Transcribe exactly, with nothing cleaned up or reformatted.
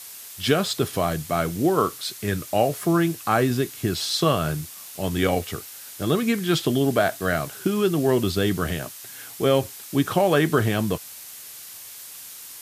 justified by works in offering Isaac his son on the altar. Now, let me give you just a little background. Who in the world is Abraham? Well, we call Abraham the